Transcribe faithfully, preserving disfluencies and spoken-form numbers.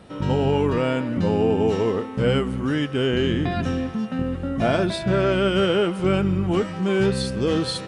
more and more every day, as heaven would miss the